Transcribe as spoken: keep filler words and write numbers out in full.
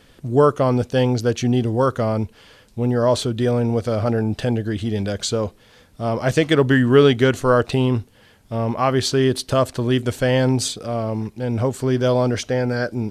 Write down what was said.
work on the things that you need to work on when you're also dealing with a one hundred ten degree heat index. So um, I think it'll be really good for our team. Um, obviously, it's tough to leave the fans, um, and hopefully they'll understand that and